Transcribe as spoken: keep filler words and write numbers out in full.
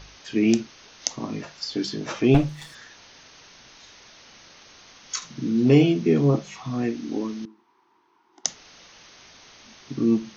three five zero zero three. Maybe I want five one. Mm.